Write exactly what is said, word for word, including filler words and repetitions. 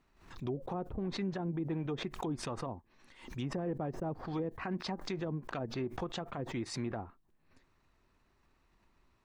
녹화 통신 장비 등도 싣고 있어서 미사일 발사 후에 탄착 지점까지 포착할 수 있습니다.